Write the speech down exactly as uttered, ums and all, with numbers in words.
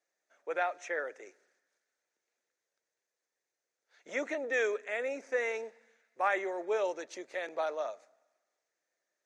without charity. You can do anything by your will that you can by love.